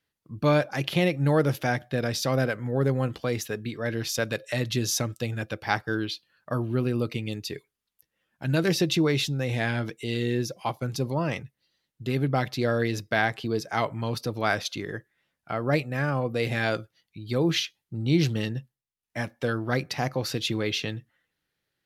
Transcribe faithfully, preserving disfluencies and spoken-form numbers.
But I can't ignore the fact that I saw that at more than one place that beat writers said that edge is something that the Packers are really looking into. Another situation they have is offensive line. David Bakhtiari is back. He was out most of last year. Uh, right now, they have Yosh Nijman at their right tackle situation.